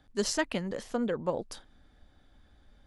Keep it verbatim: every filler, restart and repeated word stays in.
The second Thunderbolt.